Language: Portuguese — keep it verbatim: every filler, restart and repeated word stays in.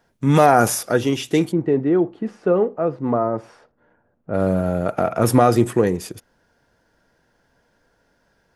Mas a gente tem que entender o que são as más, ah, as más influências.